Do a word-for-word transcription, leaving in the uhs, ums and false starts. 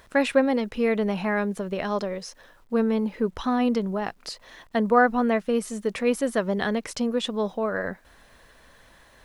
Fresh women appeared in the harems of the elders, women who pined and wept, and bore upon their faces the traces of an unextinguishable horror.